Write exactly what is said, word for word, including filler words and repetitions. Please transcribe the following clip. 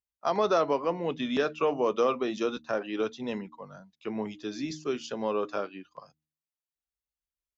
اما در واقع مدیریت را وادار به ایجاد تغییراتی نمی‌کنند که محیط زیست و اجتماع را تغییر خواهد.